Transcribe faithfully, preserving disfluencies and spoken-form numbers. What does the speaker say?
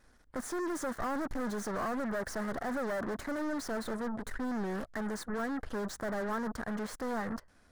It seemed as if all the pages of all the books I had ever read were turning themselves over between me and this one page that I wanted to understand.